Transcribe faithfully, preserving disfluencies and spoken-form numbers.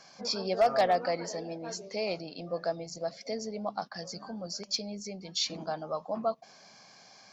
bagiye bagaragariza Minisiteri imbogamizi bafite zirimo akazi k'umuziki n'izindi nshingano bagomba kuzuza